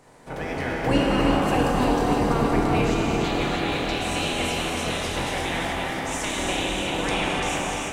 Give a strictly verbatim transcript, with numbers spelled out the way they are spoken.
We are so called to be confrontational.